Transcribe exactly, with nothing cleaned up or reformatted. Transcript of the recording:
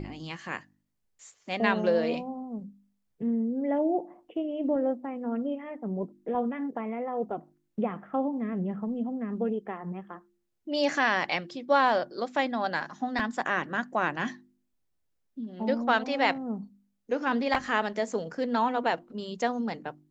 อะไรเงี้ยค่ะ แนะอ๋นำเลยออืมแล้วทีนี้บนรถไฟนอนนี่ถ้าสมมติเรานั่งไปแล้วเราแบบอยากเข้าห้องน้ำอย่างเงี้ยเขามีห้องน้ำบริการไหมคะมีค่ะแอมคิดว่ารถไฟนอนอ่ะห้องน้ำสะอาดมากกว่านะอืมอ๋ด้วยความที่แบอบด้วยความที่ราคามันจะสูงขึ้นเนาะแล้วแบบมีเจ้าเหมือนแบบ